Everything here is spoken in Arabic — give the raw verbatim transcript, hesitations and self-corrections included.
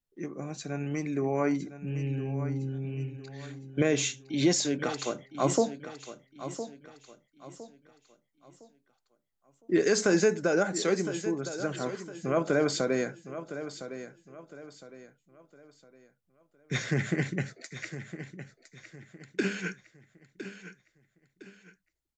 يبقى مثلا مين لواي؟ مم، ماشي، ياسر القحطاني، عفوا عفوا عفوا يا اسطى ازاي ده, ده واحد سعودي مشهور، بس ازاي مش عارف من رابطه اللعيبه السعوديه من رابطه اللعيبه السعوديه من رابطه اللعيبه السعوديه من رابطه اللعيبه السعوديه من رابطه اللعيبه السعوديه